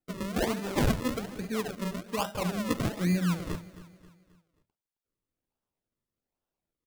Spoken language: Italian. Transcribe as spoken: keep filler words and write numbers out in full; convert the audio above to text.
Perché placa molto